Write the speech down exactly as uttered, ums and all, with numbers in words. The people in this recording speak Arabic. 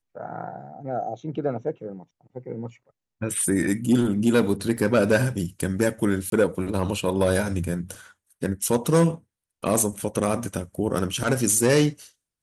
فانا عشان كده انا فاكر الماتش، انا فاكر الماتش كويس. بس جيل جيل ابو تريكه بقى ذهبي، كان بياكل الفرق كلها ما شاء الله يعني. كان كانت فتره، اعظم فتره عدت على الكوره. انا مش عارف ازاي